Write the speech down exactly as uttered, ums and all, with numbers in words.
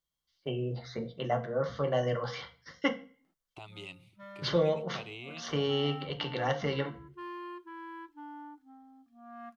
Sí, sí, y la peor fue la de Rusia. También, que fue muy Fue- dispareja. sí, es que gracias, yo